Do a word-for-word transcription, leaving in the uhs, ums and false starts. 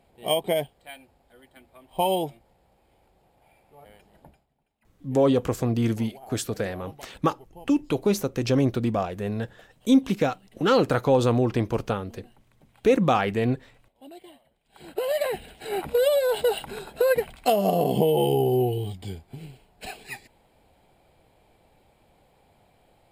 Ok. Hole. Voglio approfondirvi questo tema, ma tutto questo atteggiamento di Biden implica un'altra cosa molto importante. Per Biden Oh, hold.